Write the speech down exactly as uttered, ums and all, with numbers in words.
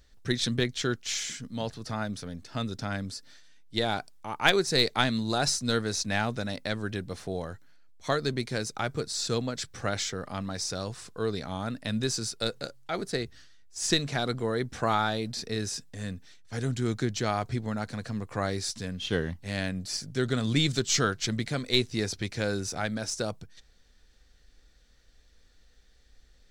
preached in big church multiple times. I mean, tons of times. Yeah, I would say I'm less nervous now than I ever did before, partly because I put so much pressure on myself early on. And this is, a, a, I would say, sin category. Pride is, and if I don't do a good job, people are not going to come to Christ, and sure. and they're going to leave the church and become atheists because I messed up.